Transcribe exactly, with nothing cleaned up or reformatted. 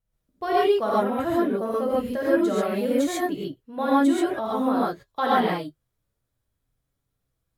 ପରି କର୍ମଠ ଲୋକଙ୍କ ଭିତରୁ ଜଣେ ହେଉଛନ୍ତି ମଞ୍ଜୁର ଅହମଦ ଅଲାଇ।